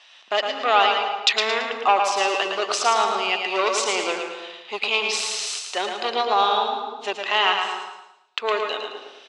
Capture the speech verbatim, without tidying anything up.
Button Bright turned also and looked solemnly at the old sailor, who came stumbling along the path toward them.